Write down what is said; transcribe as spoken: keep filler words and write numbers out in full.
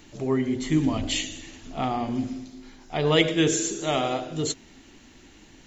bore you too much. Um, I like this, uh, this